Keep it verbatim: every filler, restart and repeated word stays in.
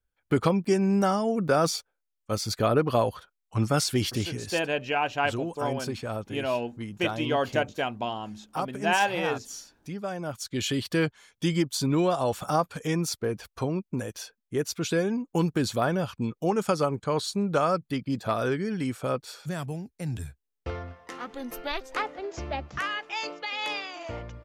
bekommt genau das, was es gerade braucht und was wichtig ist. So einzigartig you know, wie dein Kind. Ab ins Herz. Die Weihnachtsgeschichte, die gibt's nur auf ab ins bett punkt net. Jetzt bestellen und bis Weihnachten ohne Versandkosten, da digital geliefert. Werbung Ende. Ab ins Bett, ab ins Bett, ab ins Bett.